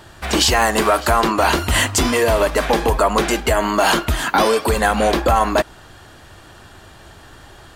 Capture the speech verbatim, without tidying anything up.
Tishani bakamba Timiwa watapopoka mutitamba Awe kwena mopamba